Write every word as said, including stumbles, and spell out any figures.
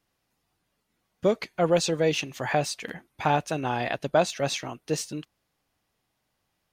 Book a reservation for Hester, Pat and I at the best restaurant distant